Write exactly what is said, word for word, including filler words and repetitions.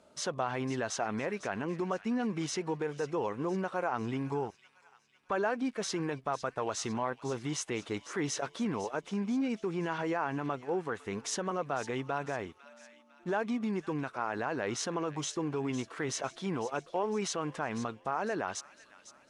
sa bahay nila sa Amerika nang dumating ang bise-gobernador noong nakaraang linggo. Palagi kasing nagpapatawa si Mark Leviste kay Chris Aquino at hindi niya ito hinahayaan na mag-overthink sa mga bagay-bagay. Lagi din itong nakaalalay sa mga gustong gawin ni Chris Aquino at always on time magpaalala